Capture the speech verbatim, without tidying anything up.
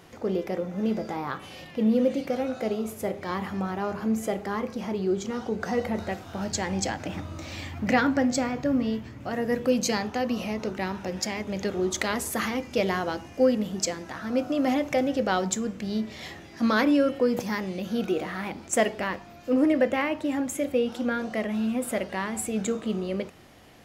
को लेकर उन्होंने बताया कि नियमितीकरण करे सरकार हमारा और हम सरकार की हर योजना को घर घर तक पहुंचाने जाते हैं। ग्राम पंचायतों में, और अगर कोई जानता भी है तो ग्राम पंचायत में तो रोजगार सहायक के अलावा कोई नहीं जानता। हम इतनी मेहनत करने के बावजूद भी हमारी ओर कोई ध्यान नहीं दे रहा है सरकार। उन्होंने बताया कि हम सिर्फ एक ही मांग कर रहे हैं सरकार से, जो कि नियमित